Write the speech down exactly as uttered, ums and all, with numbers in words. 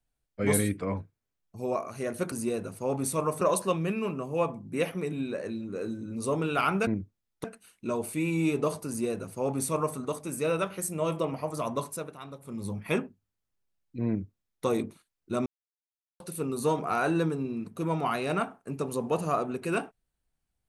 اه يا بص، ريت اه. هو هي الفكره زياده، فهو بيصرف لي اصلا منه ان هو بيحمي ال... ال... النظام اللي عندك مم. لو في ضغط زياده، فهو بيصرف الضغط الزياده ده بحيث ان هو يفضل محافظ على الضغط ثابت عندك في النظام. حلو. مم. طيب لما الضغط في النظام اقل من قيمه معينه انت مظبطها قبل كده،